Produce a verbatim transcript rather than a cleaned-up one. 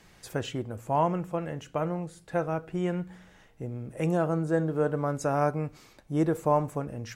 Es gibt verschiedene Formen von Entspannungstherapien. Im engeren Sinne würde man sagen, jede Form von Entspannung